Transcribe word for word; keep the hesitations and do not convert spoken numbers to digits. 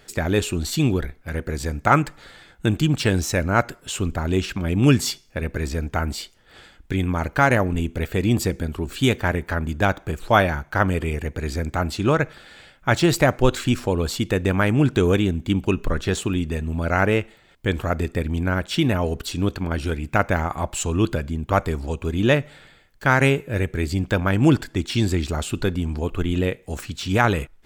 Este ales un singur reprezentant, în timp ce în Senat sunt aleși mai mulți reprezentanți. Prin marcarea unei preferințe pentru fiecare candidat pe foaia Camerei Reprezentanților, acestea pot fi folosite de mai multe ori în timpul procesului de numărare pentru a determina cine a obținut majoritatea absolută din toate voturile, care reprezintă mai mult de cincizeci la sută din voturile oficiale.